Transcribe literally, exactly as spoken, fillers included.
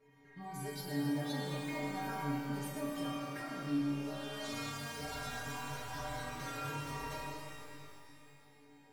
Muzyczne wydarzenie Karnawał wystąpią Kamil.